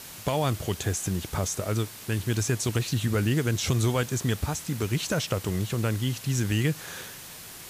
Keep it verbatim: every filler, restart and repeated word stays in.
Bauernproteste nicht passte. Also wenn ich mir das jetzt so richtig überlege, wenn es schon so weit ist, mir passt die Berichterstattung nicht und dann gehe ich diese Wege,